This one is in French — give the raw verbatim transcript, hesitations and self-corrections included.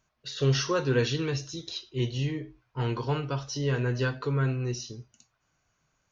Son choix de la gymnastique est dû en grande partie à Nadia Comăneci.